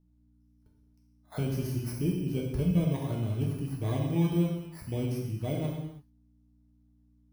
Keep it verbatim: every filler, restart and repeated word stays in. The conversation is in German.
Als es im späten September noch einmal richtig warm wurde, schmolzen die Weihnachts-